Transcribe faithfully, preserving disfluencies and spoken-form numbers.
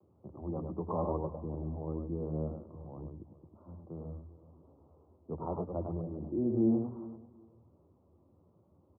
hogyan tudok arról beszélni, hogy, hogy hát, jobb házasságban élni,